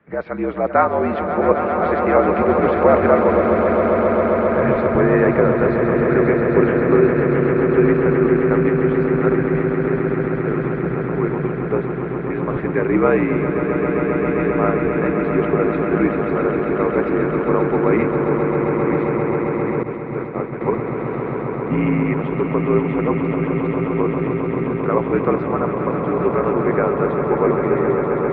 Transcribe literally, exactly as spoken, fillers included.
Que ha salido Zlatan y supongo has estirado el equipo, pero se puede hacer algo, ¿no? Eh, se puede, hay que adaptarse. Creo que, por ejemplo, desde mi punto de vista, creo que están bien los escenarios de juego, dos puntas, tienes más gente arriba y hay más tíos con la lesión de Luis, hasta la lesión de Cache, ya mejora un poco ahí, está mejor. Y nosotros cuando hemos sacado, pues también hemos estado todo el trabajo de toda la semana, pues para el segundo plano, porque hay que adaptarse un poco a lo que